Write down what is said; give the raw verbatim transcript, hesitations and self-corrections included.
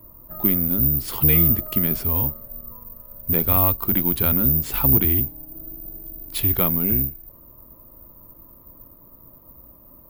갖고 있는 선의 느낌에서 내가 그리고자 하는 사물의 질감을